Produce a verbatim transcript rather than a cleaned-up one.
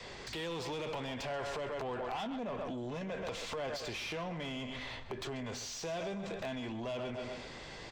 Scale is lit up on the entire fretboard. I'm going to limit the frets to show me between the seventh and eleventh